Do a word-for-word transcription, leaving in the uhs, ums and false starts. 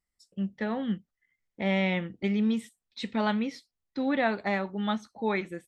Então, é, ele mis, tipo, ela mistura é, algumas coisas.